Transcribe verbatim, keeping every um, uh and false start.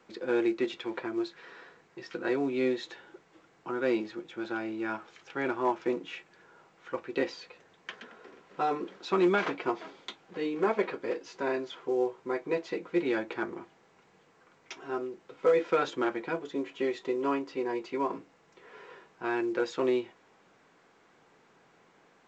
early digital cameras is that they all used one of these, which was a uh, three and a half inch floppy disk. Um, Sony Mavica. The Mavica bit stands for magnetic video camera. Um, the very first Mavica was introduced in nineteen eighty-one, and uh, Sony